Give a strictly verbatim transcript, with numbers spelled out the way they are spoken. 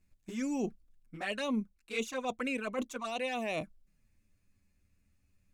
You madam, Keshav ਆਪਣੀ rubber ਚਬਾ ਰਿਹਾ ਹੈ।